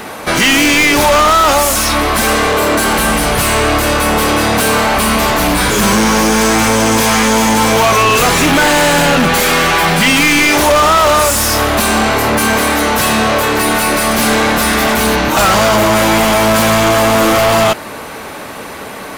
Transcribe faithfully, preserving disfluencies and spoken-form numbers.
He was what a lucky man he was. Ah.